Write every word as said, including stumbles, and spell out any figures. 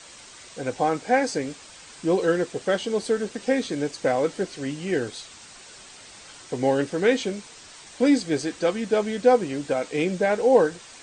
And upon passing, you'll earn a professional certification that's valid for three years. For more information, please visit w w w dot aim dot org